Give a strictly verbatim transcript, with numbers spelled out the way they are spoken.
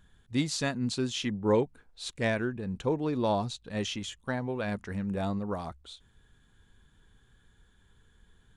These sentences she broke, scattered, and totally lost as she scrambled after him down the rocks.